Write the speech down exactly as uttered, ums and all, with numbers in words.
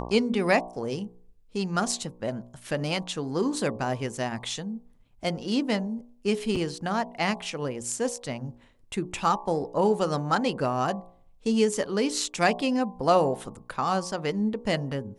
Indirectly, he must have been a financial loser by his action, and even if he is not actually assisting to topple over the money god, he is at least striking a blow for the cause of independence.